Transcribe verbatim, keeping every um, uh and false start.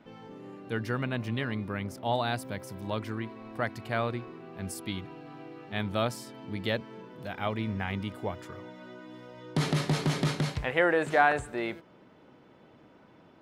Their German engineering brings all aspects of luxury, practicality, and speed. And thus, we get the Audi ninety Quattro. And here it is, guys, the